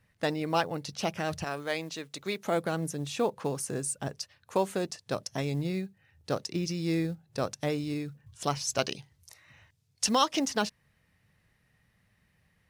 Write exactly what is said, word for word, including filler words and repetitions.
then you might want to check out our range of degree programmes and short courses at crawford.anu.edu.au slash study. To mark international